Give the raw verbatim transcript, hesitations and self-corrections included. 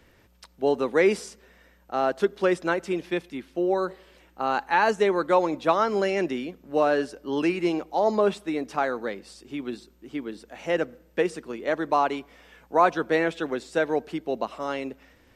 Well, the race uh, took place nineteen fifty-four. Uh, as they were going, John Landy was leading almost the entire race. He was he was ahead of basically everybody. Roger Bannister was several people behind.